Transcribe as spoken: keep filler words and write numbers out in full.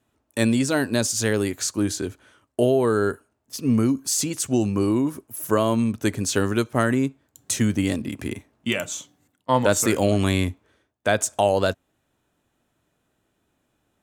and these aren't necessarily exclusive, or mo- seats will move from the Conservative Party to the N D P. Yes. Almost that's certainly. the only, that's all that